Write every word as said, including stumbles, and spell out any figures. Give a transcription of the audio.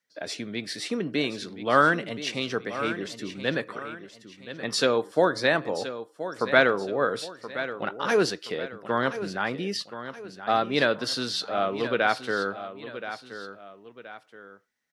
as human beings, because human beings learn and change our behaviors through mimicry. And so, for example, for better or worse, when I was a kid, growing up in the nineties, um, you know, this is a little bit after, a little bit after, a little bit after.